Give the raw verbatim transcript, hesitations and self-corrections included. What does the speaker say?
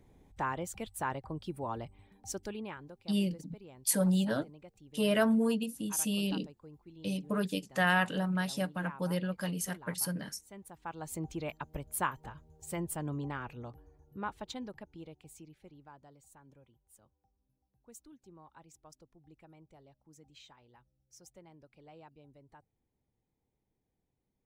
scherzare con chi vuole, sottolineando que y sonido, que era muy difícil eh, proyectar la magia para poder localizar personas. Senza farla sentire apprezzata, senza nominarlo, ma facendo capire che si riferiva ad Alessandro Rizzo. Quest'ultimo ha risposto pubblicamente alle accuse di Shaila, sostenendo che lei abbia inventato